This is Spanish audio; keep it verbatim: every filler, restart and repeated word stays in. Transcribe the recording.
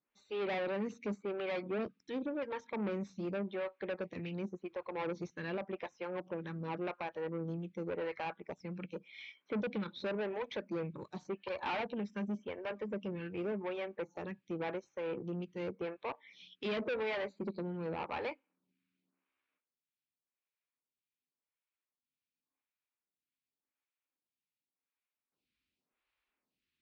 Sí, la verdad es que sí, mira, yo, yo creo que más convencido, yo creo que también necesito como desinstalar la aplicación o programarla para tener un límite diario de cada aplicación porque siento que me absorbe mucho tiempo. Así que ahora que lo estás diciendo, antes de que me olvide, voy a empezar a activar ese límite de tiempo y ya te voy a decir cómo me va, ¿vale?